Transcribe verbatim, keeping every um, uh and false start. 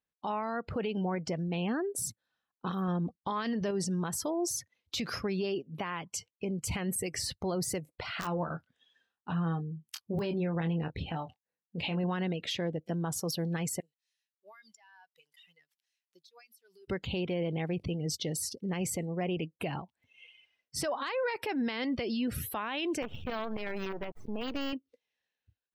are putting more demands um, on those muscles to create that intense, explosive power um, when you're running uphill. Okay, we want to make sure that the muscles are nice and warmed up and kind of the joints are lubricated and everything is just nice and ready to go. So I recommend that you find a hill near you that's maybe